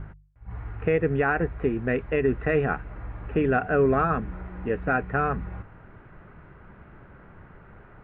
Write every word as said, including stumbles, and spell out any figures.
Kedem Yadati me Eduteha, Kila Olam, Yasatam.